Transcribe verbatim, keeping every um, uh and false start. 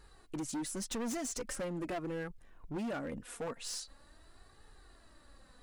"It is useless to resist," exclaimed the governor. "We are in force."